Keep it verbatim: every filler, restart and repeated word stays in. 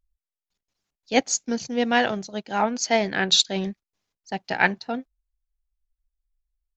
Jetzt müssen wir mal unsere grauen Zellen anstrengen, sagte Anton.